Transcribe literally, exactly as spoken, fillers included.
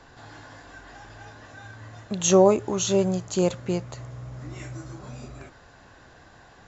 джой уже не терпит